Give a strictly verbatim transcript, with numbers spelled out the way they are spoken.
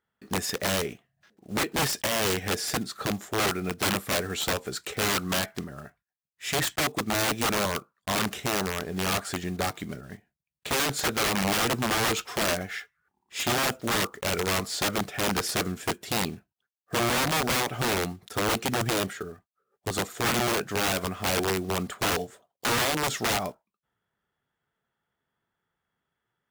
Witness A. Witness A has since come forward and identified herself as Karen McNamara. She spoke with Maggie and Art on camera in the Oxygen documentary. Karen said that on the night of Maura's crash, she left work at around seven ten to seven fifteen. Her normal route home to Lincoln, New Hampshire was a forty-minute drive on Highway one twelve. Along this route,